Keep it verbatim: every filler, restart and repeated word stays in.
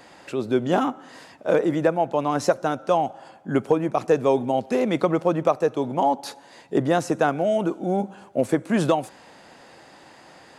chose de bien. Euh, évidemment, pendant un certain temps, le produit par tête va augmenter, mais comme le produit par tête augmente, eh bien, c'est un monde où on fait plus d'enfants.